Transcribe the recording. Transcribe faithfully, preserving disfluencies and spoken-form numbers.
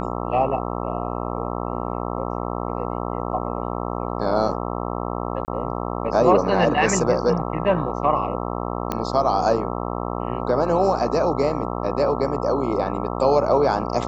لا لا اه بس هو ايوه ما انا اصلا اللي عارف، بس عامل بقى بقى جسمه كده المصارعه. مصارعه ايوه. مم. وكمان هو اداؤه جامد، اداؤه جامد قوي يعني، متطور قوي عن اخر